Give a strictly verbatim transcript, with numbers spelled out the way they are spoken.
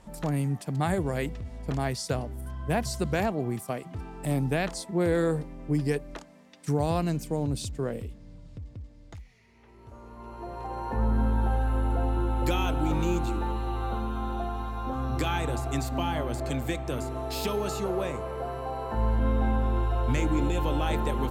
claim to my right to myself. That's the battle we fight. And that's where we get drawn and thrown astray. God, we need you. Guide us, inspire us, convict us, show us your way. May we live a life that reflects